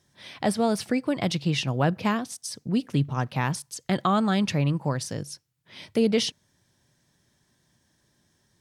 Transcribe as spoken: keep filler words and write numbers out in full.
as well as frequent educational webcasts, weekly podcasts, and online training courses. They additionally